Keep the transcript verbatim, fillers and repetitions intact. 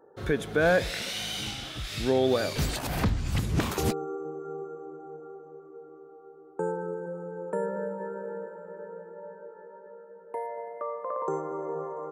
Pitch back, roll out.